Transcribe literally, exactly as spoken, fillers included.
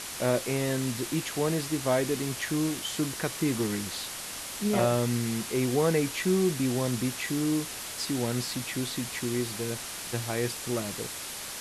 uh, and each one is divided in two subcategories. Yes. Um, A one, A two, B one, B two, C one, C two. C two is the, the highest level.